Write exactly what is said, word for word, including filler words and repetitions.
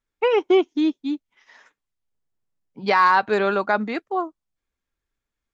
Ya, pero lo cambié, pues.